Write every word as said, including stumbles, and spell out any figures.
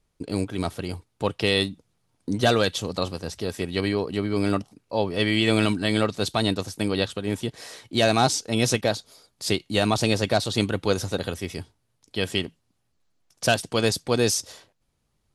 en un clima frío, porque ya lo he hecho otras veces. Quiero decir, yo vivo, yo vivo en el norte, o he vivido en el, en el norte de España, entonces tengo ya experiencia. Y además, en ese caso, sí, y además en ese caso siempre puedes hacer ejercicio. Quiero decir, ¿sabes? Puedes, puedes.